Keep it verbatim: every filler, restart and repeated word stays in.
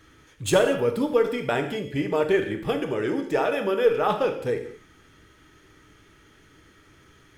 જ્યારે વધુ પડતી બેંકિંગ ફી માટે રિફંડ મળ્યું ત્યારે મને રાહત થઈ.